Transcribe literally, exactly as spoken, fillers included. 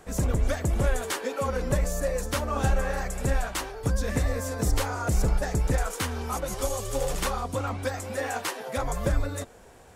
It's in the background, and all the naysayers don't know how to act now. Put your hands in the sky, some back downs. I've been gone for a while, but I'm back now. Got my family.